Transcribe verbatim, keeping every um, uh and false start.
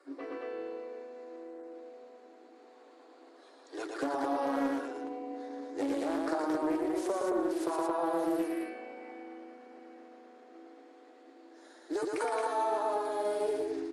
Look on, they are coming from far. Look on.